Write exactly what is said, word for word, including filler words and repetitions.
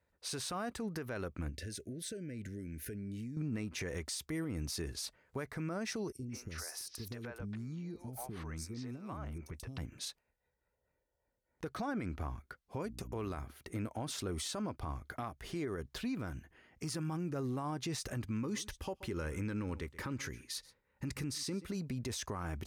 Societal development has also made room for new nature experiences, where commercial interests develop new offerings in line with the times. The climbing park, Høyt og Lavt in Oslo Summer Park up here at Tryvann, is among the largest and most popular in the Nordic countries, and can simply be described